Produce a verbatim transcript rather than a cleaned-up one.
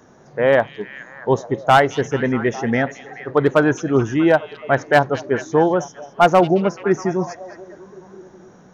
Certo. Hospitais recebendo investimentos para poder fazer cirurgia mais perto das pessoas, mas algumas precisam